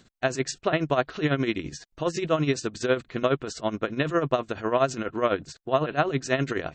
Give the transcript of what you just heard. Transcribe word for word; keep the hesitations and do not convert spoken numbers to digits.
As explained by Cleomedes, Posidonius observed Canopus on but never above the horizon at Rhodes, while at Alexandria,